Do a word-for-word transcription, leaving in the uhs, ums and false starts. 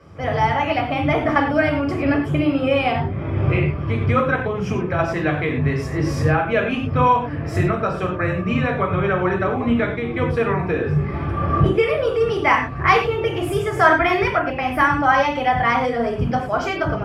Pero la verdad que la gente a esta altura hay muchos que no tienen ni idea. Eh, ¿qué, ¿Qué otra consulta hace la gente? ¿Se, se había visto? ¿Se nota sorprendida cuando ve la boleta única? ¿Qué, qué observan ustedes? Y tiene mi timita. Hay gente que sí se sorprende porque pensaban todavía que era a través de los distintos folletos, como